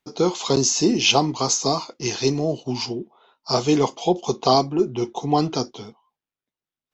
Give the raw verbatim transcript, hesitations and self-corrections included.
Les réalisateurs français Jean Brassard et Raymond Rougeau avaient leur propre table de commentateurs.